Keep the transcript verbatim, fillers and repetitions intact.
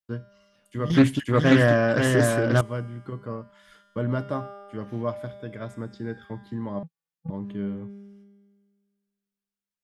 Tu vas plus, tu vas plus la, la, la voix du coq hein. Bah, le matin. Tu vas pouvoir faire tes grasses matinées tranquillement. Donc, euh...